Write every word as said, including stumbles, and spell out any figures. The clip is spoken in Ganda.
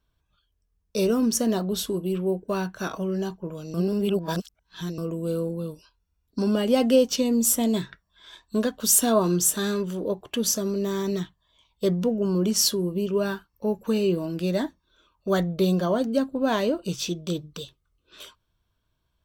Era omusana gusuubirwa okwaka olunaku lwonna n'oluwewowewo. Mu malya g'ekyemisana nga ku ssaawa musanvu okutuusa munaana, ebbugumu lisuubirwa okweyongera wadde nga wajja kubaayo ekiddedde.